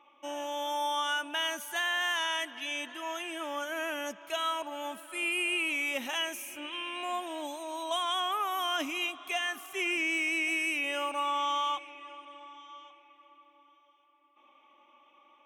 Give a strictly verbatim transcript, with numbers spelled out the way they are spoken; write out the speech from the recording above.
ومساجد يذكر فيها اسم الله كثيرا